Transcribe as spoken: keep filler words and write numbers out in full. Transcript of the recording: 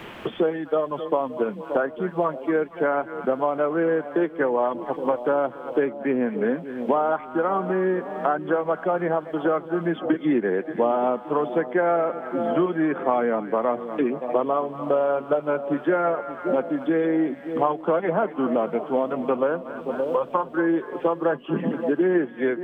قسەی دانوستاندن تاکیدمان کرد کە دەمانەوێت پێکەوە ئەم حکومەتە پێک بهێنن و احترامی ئەنجامەکانی هەڵبژاردنیش بگیرێت و پرۆسەکە زوری خایان بەڕاستی بەڵام لە نەتیجە نەتیجەی هاوکاری هەردوو لا دەتوانم بڵێم و سەبری سەبرێکی درێژ